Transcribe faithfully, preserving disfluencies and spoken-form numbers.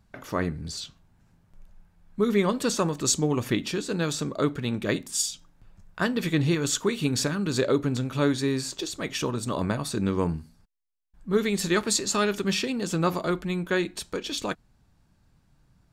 frames. Moving on to some of the smaller features, and there are some opening gates. And if you can hear a squeaking sound as it opens and closes, just make sure there's not a mouse in the room. Moving to the opposite side of the machine is another opening gate, but just like